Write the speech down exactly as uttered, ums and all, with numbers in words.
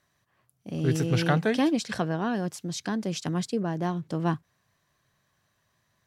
יועצת משכנתאית? כן, יש לי חברה, יועצת משכנתא, השתמשתי באדר, טובה.